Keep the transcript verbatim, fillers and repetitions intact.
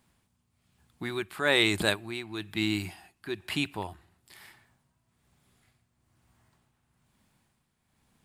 We would pray that we would be good people.